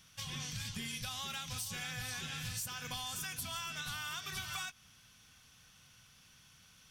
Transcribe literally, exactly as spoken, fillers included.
دیدارم باشه سرباز تو هم امر